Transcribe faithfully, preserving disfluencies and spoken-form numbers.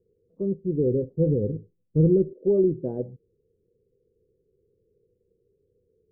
considera sever per la qualitat